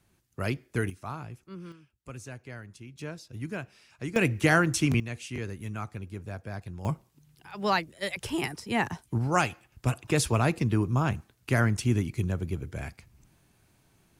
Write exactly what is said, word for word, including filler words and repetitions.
right? thirty-five. Mm-hmm. But is that guaranteed, Jess? Are you gonna are you gonna guarantee me next year that you're not going to give that back and more? Uh, well, I I can't. Yeah. Right. But guess what I can do with mine? Guarantee that you can never give it back.